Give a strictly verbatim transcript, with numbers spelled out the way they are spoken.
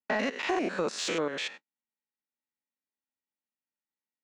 Edit petticoat storage.